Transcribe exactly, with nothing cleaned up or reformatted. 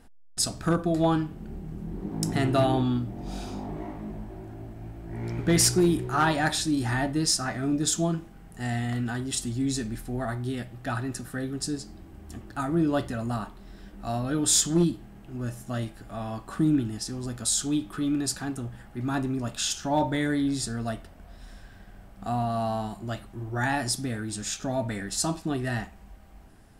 It's a purple one, and um, basically I actually had this. I owned this one, and I used to use it before I get got into fragrances. I really liked it a lot. Uh, it was sweet with like uh, creaminess. It was like a sweet creaminess, kind of reminded me like strawberries or like uh, like raspberries or strawberries, something like that.